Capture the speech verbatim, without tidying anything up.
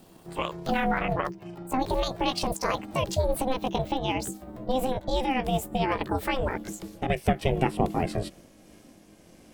in our modern world. So we can make predictions to like thirteen significant figures using either of these theoretical frameworks. That makes thirteen decimal places.